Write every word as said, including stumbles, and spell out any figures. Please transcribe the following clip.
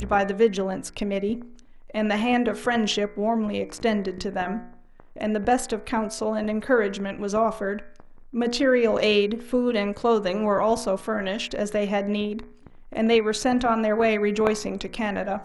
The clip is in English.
by the Vigilance Committee, and the hand of friendship warmly extended to them, and the best of counsel and encouragement was offered. Material aid, food and clothing were also furnished as they had need, and they were sent on their way rejoicing to Canada.